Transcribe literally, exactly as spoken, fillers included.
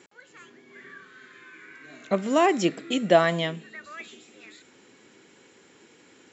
владик и даня